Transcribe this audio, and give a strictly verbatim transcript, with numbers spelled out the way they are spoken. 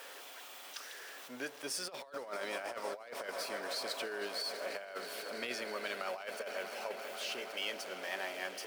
This is a hard one. I mean, I have a wife, I have two younger sisters, I have amazing women in my life that have helped shape me into the man I am today.